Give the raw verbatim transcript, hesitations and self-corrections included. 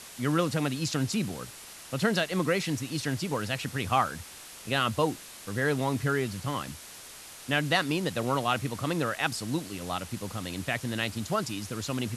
you're really talking about the Eastern Seaboard. Well, it turns out immigration to the Eastern Seaboard is actually pretty hard. You get on a boat for very long periods of time. Now, did that mean that there weren't a lot of people coming? There were absolutely a lot of people coming. In fact, in the nineteen twenties, there were so many people